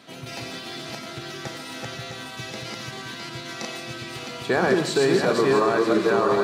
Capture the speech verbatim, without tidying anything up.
Channel States have a variety of